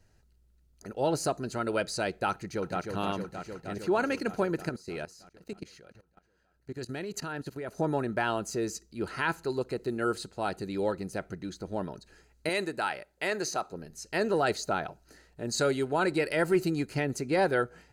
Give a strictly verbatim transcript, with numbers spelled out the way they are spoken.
And all the supplements are on the website, D R joe dot com. And if you want to make an appointment to come see us, I think you should. Because many times if we have hormone imbalances, you have to look at the nerve supply to the organs that produce the hormones, and the diet, and the supplements, and the lifestyle. And so you want to get everything you can together.